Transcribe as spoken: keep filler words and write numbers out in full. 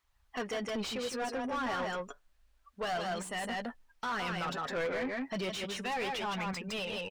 Evidently she was rather wild. Well, he said, I am not a courier, and yet she was very charming to me.